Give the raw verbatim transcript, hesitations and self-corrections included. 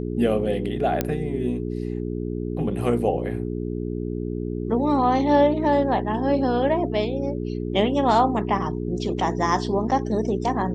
Giờ về nghĩ lại thấy mình hơi vội. Đúng rồi, hơi hơi gọi là hơi hớ đấy. Với nếu như mà ông mà trả chịu trả giá xuống các thứ thì chắc là